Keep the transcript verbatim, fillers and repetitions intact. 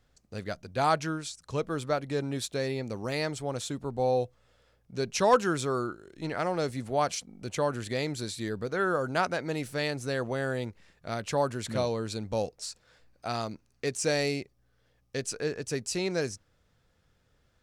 They've got the Dodgers, the Clippers about to get a new stadium, the Rams won a Super Bowl. The Chargers are, you know, I don't know if you've watched the Chargers games this year, but there are not that many fans there wearing uh, Chargers no. colors and bolts. Um, it's a, it's it's a team that is